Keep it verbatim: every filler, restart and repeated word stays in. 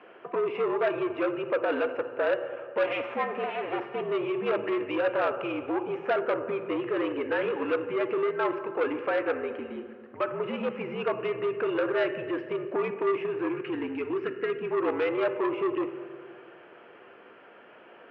तो इशू होगा, ये जल्दी पता लग सकता है। और रिसेंटली जस्टिन ने ये भी अपडेट दिया था कि वो इस साल कम्पीट नहीं करेंगे, ना ही ओलंपिया के लिए, ना उसको क्वालिफाई करने के लिए। बट मुझे ये फिजिक अपडेट देखकर लग रहा है कि जस्टिन कोई प्रो शो जरूर खेलेंगे। हो सकता है कि वो रोमानिया प्रो शो जो